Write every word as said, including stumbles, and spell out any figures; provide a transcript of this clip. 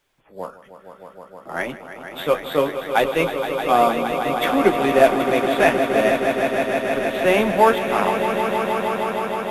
work. All right? So, so I think um, intuitively that would make sense. That the same horsepower